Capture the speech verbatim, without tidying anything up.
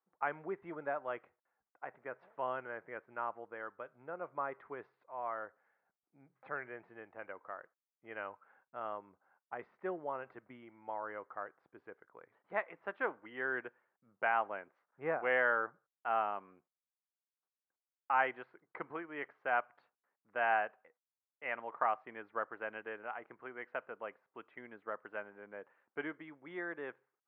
I'm with you in that, like, I think that's fun and I think that's novel there, but none of my twists are turn it into Nintendo Kart, you know? Um, I still want it to be Mario Kart specifically. Yeah, it's such a weird balance. Yeah. Where um, I just completely accept that Animal Crossing is represented in it. I completely accept that, like, Splatoon is represented in it. But it would be weird if